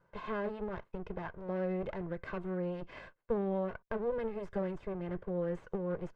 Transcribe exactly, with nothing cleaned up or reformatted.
how you might think about load and recovery for a woman who's going through menopause or is